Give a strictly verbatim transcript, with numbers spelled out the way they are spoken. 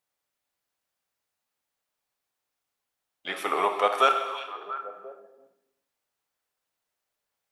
ليك في الأوروبي أكتر؟